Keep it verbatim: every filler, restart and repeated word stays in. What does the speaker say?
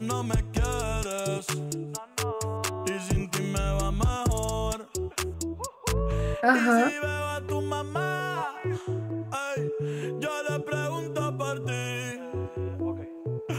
No me quieres y sin ti me va mejor. Ajá. Y si veo a tu mamá, ay, yo le pregunto por ti.